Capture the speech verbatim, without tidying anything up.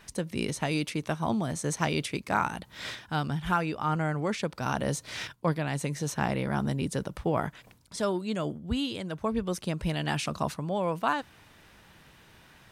of these. How you treat the homeless is how you treat God. Um, and how you honor and worship God is organizing society around the needs of the poor. So, you know, we in the Poor People's Campaign and National Call for Moral Revival